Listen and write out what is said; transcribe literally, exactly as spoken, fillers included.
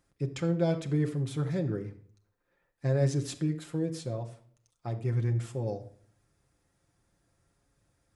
It turned out to be from Sir Henry, and as it speaks for itself, I give it in full.